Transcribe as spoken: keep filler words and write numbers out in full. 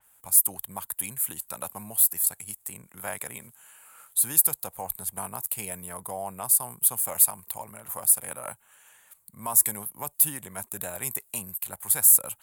pass stort makt och inflytande att man måste försöka hitta in, vägar in. Så vi stöttar partners bland annat Kenya och Ghana som, som för samtal med religiösa ledare. Man ska nog vara tydlig med att det där är inte enkla processer.